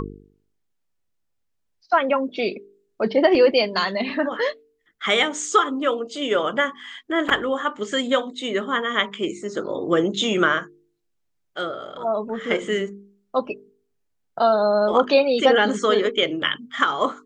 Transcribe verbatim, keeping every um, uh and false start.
算用句，我觉得有点难诶。哇，还要算用句哦？那那它如果它不是用句的话，那还可以是什么文句吗？呃，呃，不是还是？OK，呃，我哇，给你一个竟然提示，说有点难，好。